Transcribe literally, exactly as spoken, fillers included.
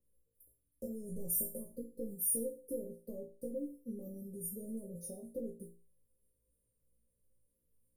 ed è soprattutto in sé che il Tottori, ma non disdegna lo certo le piccole